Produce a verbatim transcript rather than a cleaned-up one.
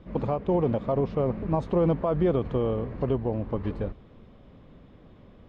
Подготовлены, хороший настрой на победу, то по-любому победят.